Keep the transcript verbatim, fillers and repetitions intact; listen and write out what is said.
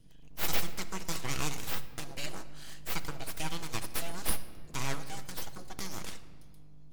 sesenta puertos reales en vivo se convirtieron en archivos de audio en su computadora.